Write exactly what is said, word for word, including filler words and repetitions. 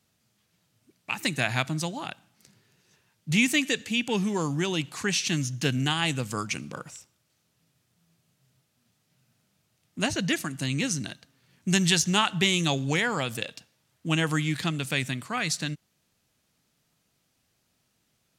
I think that happens a lot. Do you think that people who are really Christians deny the virgin birth? That's a different thing, isn't it? Than just not being aware of it whenever you come to faith in Christ. And